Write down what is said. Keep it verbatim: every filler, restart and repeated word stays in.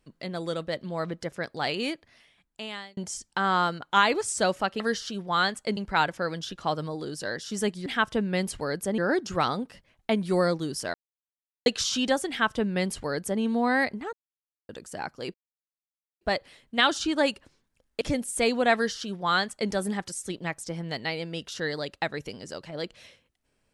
in a little bit more of a different light. And um, I was so fucking her. She wants and being proud of her when she called him a loser. She's like, you have to mince words and you're a drunk and you're a loser. Like, she doesn't have to mince words anymore. Not exactly. But now she like can say whatever she wants and doesn't have to sleep next to him that night and make sure like everything is okay. Like,